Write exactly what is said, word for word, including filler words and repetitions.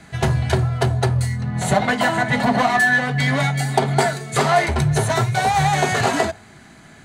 sama jaxate ko ko am lo di wax